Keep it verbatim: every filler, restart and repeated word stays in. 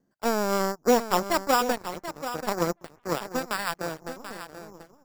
呃，我好像不知道在哪里，好像不知道在我的工作啊，跟玛雅的人，跟玛雅的人